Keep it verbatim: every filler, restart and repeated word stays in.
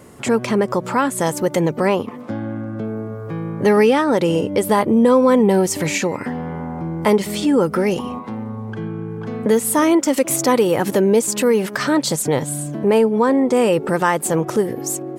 electrochemical process within the brain. The reality is that no one knows for sure, and few agree. The scientific study of the mystery of consciousness may one day provide some clues.